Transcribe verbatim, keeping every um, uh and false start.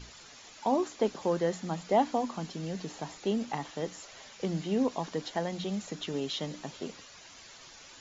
All stakeholders must therefore continue to sustain efforts in view of the challenging situation ahead.